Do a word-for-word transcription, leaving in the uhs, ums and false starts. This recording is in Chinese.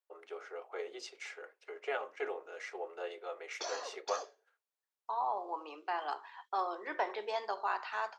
我们就是会一起吃，就是这样，这种的是我们的一个美食的习惯。哦，我明白了。呃，日本这边的话，它